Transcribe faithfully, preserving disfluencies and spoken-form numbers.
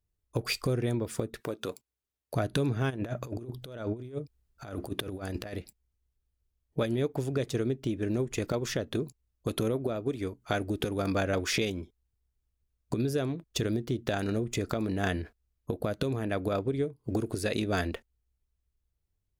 okuhika orurembo Fort Portal. Kwata omuhanda ogurikutoora buryo aha ruguuto rwa Ntare. Wanyuma y'okuvuga kilomita ibiri n'obucweka bushatu, otoore ogwa buryo aha ruguuto rwa Mbarara-Bushenyi. Gumizamu kilomita itaano n'obucweka munaana, okwate omuhanda gwa buryo ogurikuza Ibanda.